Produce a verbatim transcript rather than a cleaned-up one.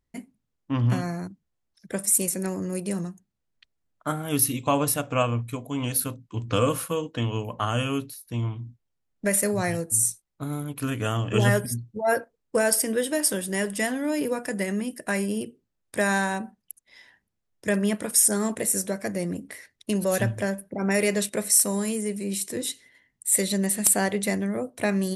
Uhum. A, a proficiência no, no idioma. Ah, eu sei. E qual vai ser a prova? Porque eu conheço o TOEFL, tem o IELTS, tem um... Vai ser o IELTS. Ah, que legal. Eu O já IELTS, fiz. o IELTS o IELTS tem duas versões, né? O General e o Academic. Aí, para para minha profissão, eu preciso do Academic. Embora Sim. para a maioria das profissões e vistos seja necessário o General, para mim